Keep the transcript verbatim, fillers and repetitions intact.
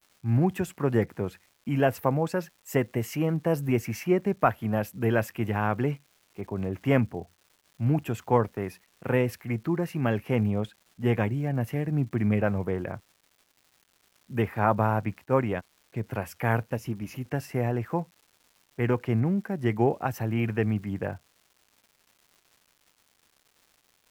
Muchos proyectos y las famosas setecientas diecisiete páginas de las que ya hablé, que con el tiempo, muchos cortes, reescrituras y malgenios llegarían a ser mi primera novela. Dejaba a Victoria, que tras cartas y visitas se alejó, pero que nunca llegó a salir de mi vida.